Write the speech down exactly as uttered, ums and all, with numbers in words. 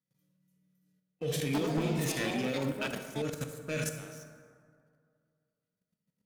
Posteriormente se aliaron a las fuerzas persas.